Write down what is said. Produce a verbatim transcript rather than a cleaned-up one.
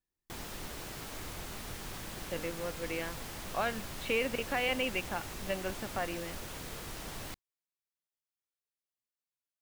चलिए बहुत बढ़िया। और शेर देखा या नहीं देखा जंगल सफारी में?